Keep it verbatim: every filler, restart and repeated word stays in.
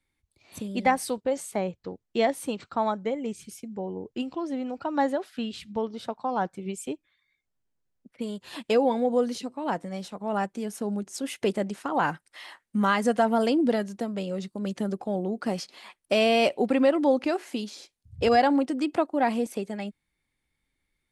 E dá Sim. super certo. E assim, fica uma delícia esse bolo. Inclusive, nunca mais eu fiz bolo de chocolate, vice? Sim, eu amo bolo de chocolate, né? Chocolate eu sou muito suspeita de falar. Mas eu tava lembrando também, hoje comentando com o Lucas, é o primeiro bolo que eu fiz. Eu era muito de procurar receita na